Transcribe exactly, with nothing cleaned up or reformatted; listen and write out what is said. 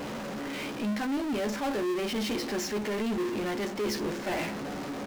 In coming years, how the relationship specifically with the United States will fare.